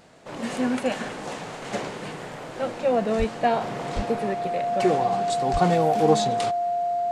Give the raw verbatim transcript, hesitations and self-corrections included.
すいません。今日はどういった手続きで？今日はちょっとお金を下ろしに。